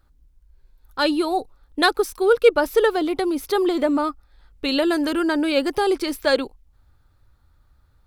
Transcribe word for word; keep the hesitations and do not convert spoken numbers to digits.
అయ్యో, నాకు స్కూల్కి బస్సులో వెళ్ళటం ఇష్టం లేదమ్మా. పిల్లలందరూ నన్ను ఎగతాళి చేస్తారు.